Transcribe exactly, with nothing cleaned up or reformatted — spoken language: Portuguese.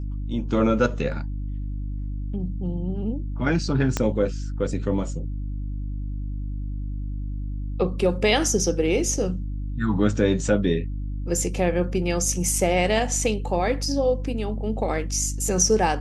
em torno da Terra. Uhum. Qual é a sua reação com essa, com essa informação? O que eu penso sobre isso? Eu gostaria de saber. Você quer minha opinião sincera, sem cortes ou opinião com cortes, censurada?